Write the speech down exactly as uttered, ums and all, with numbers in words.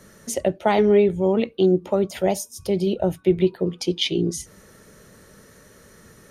a primary role in Poitrest's study of biblical teachings.